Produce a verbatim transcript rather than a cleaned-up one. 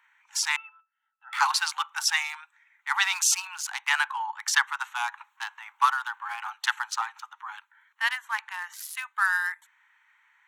the same, their houses look the same, everything seems identical except for the fact that they butter their bread on different sides of the bread. That is like a super